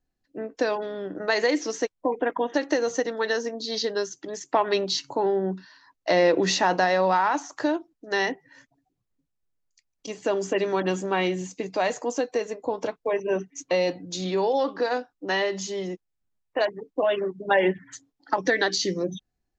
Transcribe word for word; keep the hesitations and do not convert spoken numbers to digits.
Então, mas é isso, você encontra com certeza cerimônias indígenas, principalmente com é, o chá da ayahuasca, né? Que são cerimônias mais espirituais, com certeza encontra coisas é, de yoga, né? De tradições mais alternativas.